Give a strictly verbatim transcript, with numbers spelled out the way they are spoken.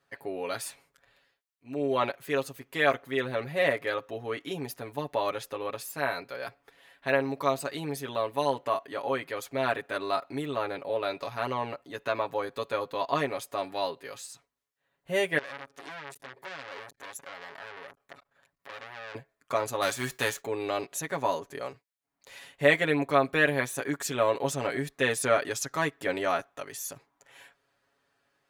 Kuules. Muuan filosofi Georg Wilhelm Hegel puhui ihmisten vapaudesta luoda sääntöjä. Hänen mukaansa ihmisillä on valta ja oikeus määritellä, millainen olento hän on, ja tämä voi toteutua ainoastaan valtiossa. Hegel erotti ihmisten kolme yhteiselämän aluetta: perheen, kansalaisyhteiskunnan sekä valtion. Hegelin mukaan perheessä yksilö on osana yhteisöä, jossa kaikki on jaettavissa.